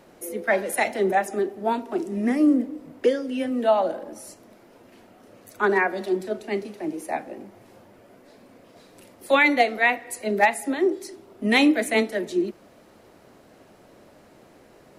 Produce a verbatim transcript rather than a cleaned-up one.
The private sector investment, one point nine billion dollars on average until twenty twenty-seven. Foreign direct investment, nine percent of G D P.